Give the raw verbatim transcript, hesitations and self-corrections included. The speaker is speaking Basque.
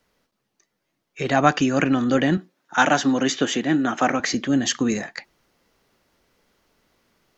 Erabaki horren ondoren, arras murriztu ziren Nafarroak zituen eskubideak.